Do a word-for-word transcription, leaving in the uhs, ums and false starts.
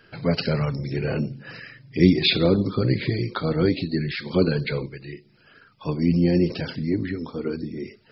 صحبت قرار میگیرن هی اصرار میکنه که این کارهایی که دلش میخواد انجام بده. خب این یعنی تخلیه میشه اون کارها دیگه.